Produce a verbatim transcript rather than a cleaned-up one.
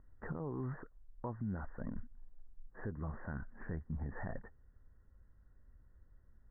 "Cove of nothing," said Larsan, shaking his head.